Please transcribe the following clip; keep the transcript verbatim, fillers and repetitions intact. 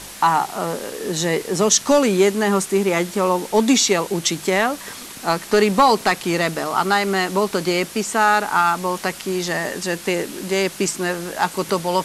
a že zo školy jedného z tých riaditeľov odišiel učiteľ, ktorý bol taký rebel. A najmä bol to dejepisár a bol taký, že, že tie dejepisné, ako to bolo